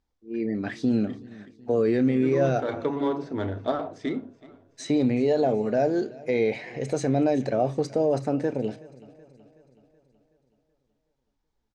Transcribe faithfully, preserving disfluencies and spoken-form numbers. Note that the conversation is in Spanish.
Y me imagino. O yo en mi ¿Y tú cómo vida, estás? ¿Cómo va tu semana? Ah, ¿sí? sí, en mi vida laboral, eh, esta semana del trabajo ha estado bastante relajado.